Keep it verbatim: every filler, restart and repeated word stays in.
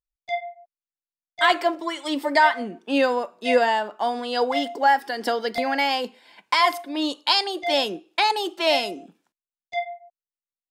I completely forgotten. You you have only a week left until the Q and A. Ask me anything, anything.